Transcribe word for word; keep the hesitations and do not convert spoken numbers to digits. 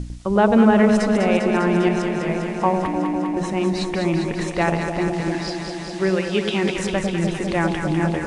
Eleven letters today and nine yesterday, all the same strain of ecstatic thankfulness. Really, you can't expect me to sit down to another